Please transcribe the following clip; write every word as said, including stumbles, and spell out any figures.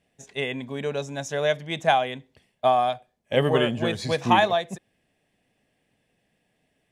and Guido doesn't necessarily have to be Italian. Uh, Everybody enjoys with, with highlights.